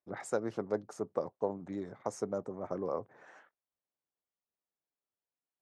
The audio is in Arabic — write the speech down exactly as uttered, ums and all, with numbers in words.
أنا حسابي في البنك ست أرقام دي حاسس إنها هتبقى حلوة أوي.